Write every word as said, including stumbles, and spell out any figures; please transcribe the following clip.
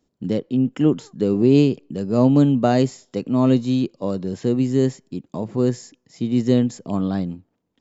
that includes the way the government buys technology or the services it offers citizens online